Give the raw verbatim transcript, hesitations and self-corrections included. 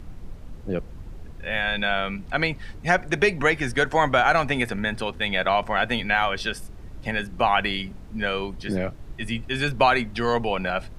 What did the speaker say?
Yep. And um, I mean, have, the big break is good for him, but I don't think it's a mental thing at all for him. I think now it's just, can his body, you know, just yeah. is he is his body durable enough